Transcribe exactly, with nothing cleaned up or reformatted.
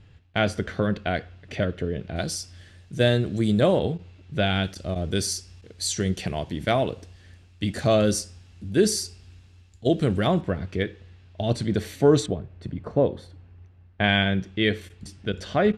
as the current character in S, then we know that uh, this string cannot be valid, because this open round bracket ought to be the first one to be closed. And if the type